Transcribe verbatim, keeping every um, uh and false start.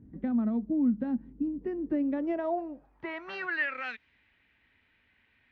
Cámara oculta intenta engañar a un temible radio.